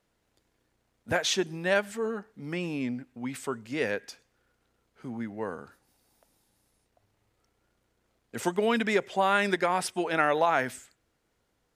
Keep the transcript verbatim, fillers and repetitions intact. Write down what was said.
that should never mean we forget who we were. If we're going to be applying the gospel in our life,